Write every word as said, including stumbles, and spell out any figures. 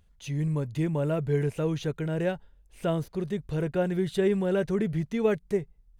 चीनमध्ये मला भेडसावू शकणाऱ्या सांस्कृतिक फरकांविषयी मला थोडी भीती वाटते.